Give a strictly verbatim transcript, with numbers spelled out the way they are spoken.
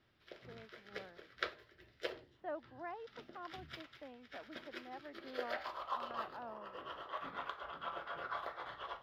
His Word. So grace accomplishes things that we could never do on our own.